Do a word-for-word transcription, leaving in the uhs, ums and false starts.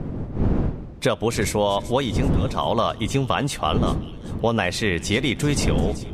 这不是说我已经得着了，已经完全了，我乃是竭力追求。